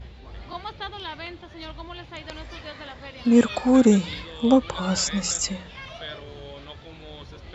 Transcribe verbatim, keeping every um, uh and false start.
¿Cómo ha estado la venta, señor? ¿Cómo les ha ido en estos días de la feria? Меркурий в опасности.